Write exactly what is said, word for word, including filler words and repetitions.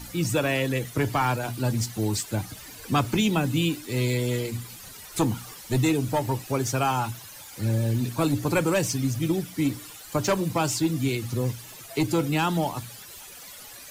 Israele prepara la risposta. Ma prima di eh, insomma, vedere un po' quale sarà, eh, quali potrebbero essere gli sviluppi, facciamo un passo indietro e torniamo a